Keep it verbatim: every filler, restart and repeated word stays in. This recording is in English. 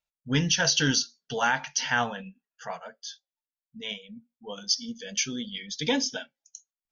Winchester's Black Talon product name was eventually used against them.